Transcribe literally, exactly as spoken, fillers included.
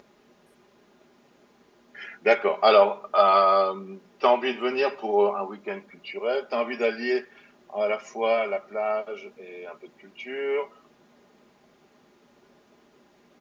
D'accord. Alors, euh, tu as envie de venir pour un week-end culturel, tu as envie d'allier à la fois la plage et un peu de culture.